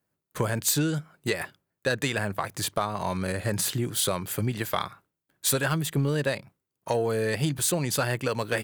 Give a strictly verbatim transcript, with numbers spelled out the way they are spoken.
På hans side, ja, der deler han faktisk bare om øh, hans liv som familiefar. Så det er ham, vi skal møde i dag. Og øh, helt personligt, så har jeg glædet mig